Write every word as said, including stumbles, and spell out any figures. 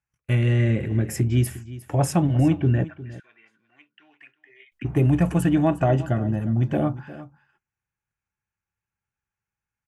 é, como é que se diz? Força muito, né? E tem muita força de vontade, cara, né? Muita,